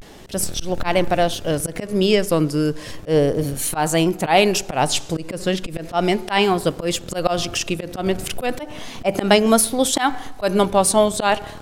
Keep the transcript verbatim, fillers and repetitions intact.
para se deslocarem para as, as academias, onde uh, fazem treinos para as explicações que eventualmente tenham, os apoios pedagógicos que eventualmente frequentem. É também uma solução, quando não possam usar